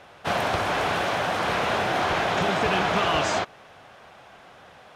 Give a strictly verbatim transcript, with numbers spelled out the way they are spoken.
Confident pass.